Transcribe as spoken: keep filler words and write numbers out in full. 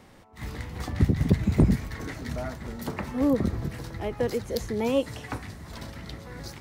Oh, I thought it's a snake.